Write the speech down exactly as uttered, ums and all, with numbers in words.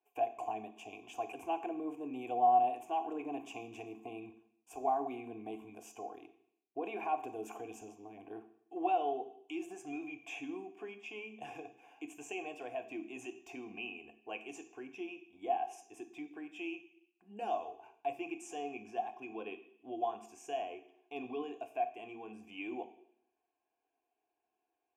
affect climate change. Like, it's not going to move the needle on it. It's not really going to change anything. So why are we even making this story? What do you have to those criticisms, Andrew? Well, is this movie too preachy? It's the same answer I have to, is it too mean? Like, is it preachy? Yes. Is it too preachy? No. I think it's saying exactly what it wants to say. And will it affect anyone's view?